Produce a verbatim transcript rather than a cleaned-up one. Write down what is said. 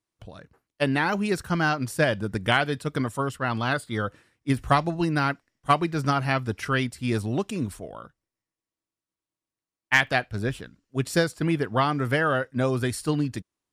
play. And now he has come out and said that the guy they took in the first round last year is probably not, probably does not have the traits he is looking for at that position, which says to me that Ron Rivera knows they still need to